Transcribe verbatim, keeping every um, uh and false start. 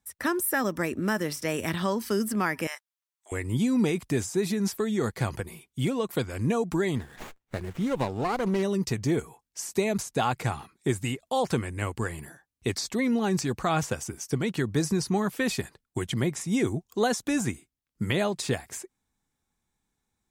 Come celebrate Mother's Day at Whole Foods Market. When you make decisions for your company, you look for the no-brainers. And if you have a lot of mailing to do, Stamps dot com is the ultimate no-brainer. It streamlines your processes to make your business more efficient, which makes you less busy. Mail checks,